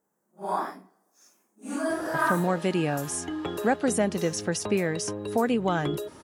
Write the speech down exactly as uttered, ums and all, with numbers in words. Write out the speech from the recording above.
For more videos. Representatives for Spears, forty-one.